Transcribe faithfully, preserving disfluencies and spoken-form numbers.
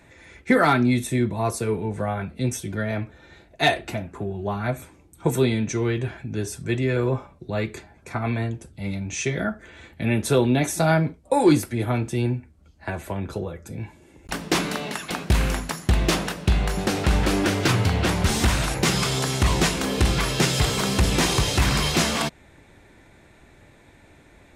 here on YouTube, also over on Instagram at Kent Poole Live. Hopefully you enjoyed this video. Like, comment, and share. And until next time, always be hunting. Have fun collecting.